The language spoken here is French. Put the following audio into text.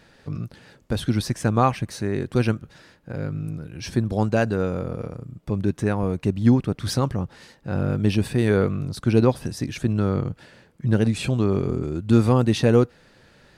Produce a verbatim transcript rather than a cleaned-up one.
parce que je sais que ça marche et que c'est... Toi, j'aime... Euh, je fais une brandade euh, pommes de terre euh, cabillaud, toi, tout simple. Euh, mais je fais... Euh, ce que j'adore, c'est que je fais une, une réduction de, de vin, d'échalotes.